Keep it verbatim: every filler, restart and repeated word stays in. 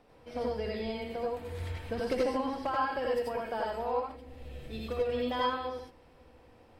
De viento, los que somos parte de Puerta Arbor y coordinamos